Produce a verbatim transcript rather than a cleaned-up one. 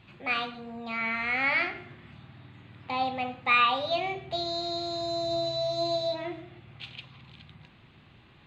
mainnya Diamond Painting.